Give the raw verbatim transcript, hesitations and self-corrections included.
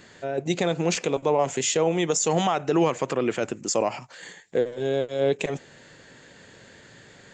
دي كانت مشكلة طبعا في الشاومي، بس هم عدلوها الفترة اللي فاتت بصراحة. آه، كان